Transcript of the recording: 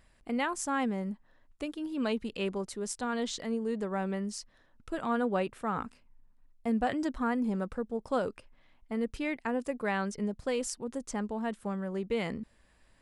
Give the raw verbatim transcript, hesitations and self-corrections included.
And now Simon, thinking he might be able to astonish and elude the Romans, put on a white frock, and buttoned upon him a purple cloak, and appeared out of the grounds in the place where the temple had formerly been.